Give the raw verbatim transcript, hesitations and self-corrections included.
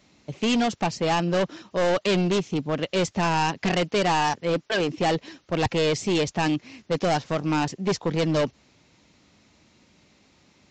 vecinos paseando o en bici por esta carretera eh, provincial por la que sí están de todas formas discurriendo